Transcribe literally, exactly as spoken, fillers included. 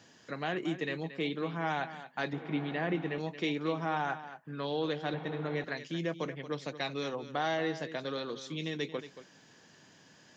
mal y tenemos que irlos a, a discriminar y tenemos que irlos a no dejarles tener una vida tranquila, por ejemplo, sacándolo de los bares, sacándolo de los cines, de cualquier